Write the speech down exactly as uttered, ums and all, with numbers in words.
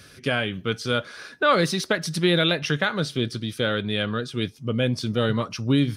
game. But uh, no, it's expected to be an electric atmosphere, to be fair, in the Emirates, with momentum very much with